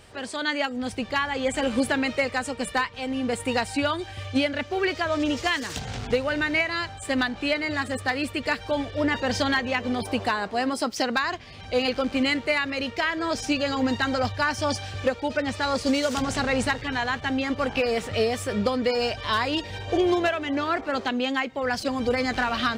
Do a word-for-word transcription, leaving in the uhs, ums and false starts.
Persona diagnosticada y es el, justamente el caso que está en investigación y en República Dominicana. De igual manera se mantienen las estadísticas con una persona diagnosticada. Podemos observar en el continente americano siguen aumentando los casos, preocupa en Estados Unidos. Vamos a revisar Canadá también porque es, es donde hay un número menor, pero también hay población hondureña trabajando.